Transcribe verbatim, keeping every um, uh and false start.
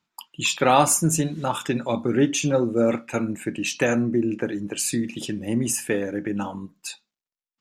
Die Straßen sind nach den Aboriginal-Wörtern für die Sternbilder in der südlichen Hemisphäre benannt.